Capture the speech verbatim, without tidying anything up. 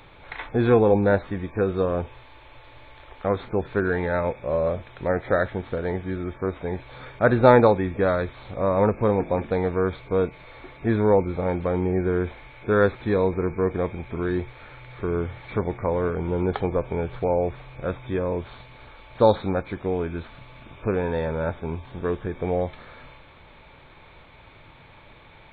These are a little messy because uh, I was still figuring out uh, my retraction settings. These are the first things. I designed all these guys. Uh, I'm going to put them up on Thingiverse, but these were all designed by me. They're, they're S T Ls that are broken up in three for triple color, and then this one's up in the twelve S T Ls. It's all symmetrical. You just put it in A M S and rotate them all.